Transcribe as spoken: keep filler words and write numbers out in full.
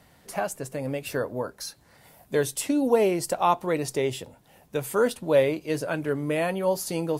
Test this thing and make sure it works. There's two ways to operate a station. The first way is under manual single